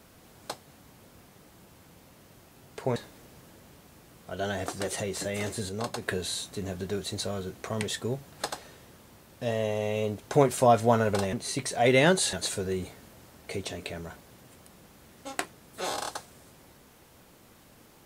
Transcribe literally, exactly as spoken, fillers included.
point. I don't know if that's how you say ounces or not, because I didn't have to do it since I was at primary school. And zero point five one of an ounce, six eight ounce. That's for the keychain camera.